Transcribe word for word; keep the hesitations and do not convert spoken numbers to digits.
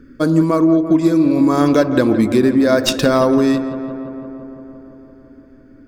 Oluvannyuma lw'okulya eŋŋoma ng'adda mu bigere bya kitaawe.